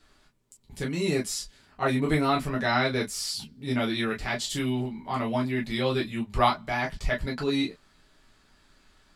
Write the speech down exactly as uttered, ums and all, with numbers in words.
to me, it's, are you moving on from a guy that's, you know, that you're attached to on a one-year deal that you brought back technically